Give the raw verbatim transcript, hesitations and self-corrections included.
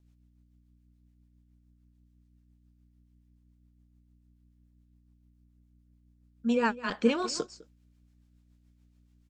Mira, tenemos